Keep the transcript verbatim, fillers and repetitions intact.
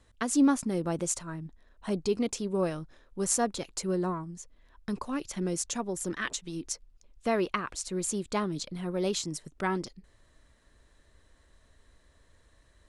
As you must know by this time, Her Dignity Royal was subject to alarms, and quite her most troublesome attribute, very apt to receive damage in her relations with Brandon.